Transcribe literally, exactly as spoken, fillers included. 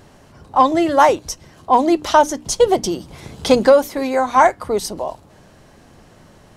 Only light, only positivity can go through your heart crucible.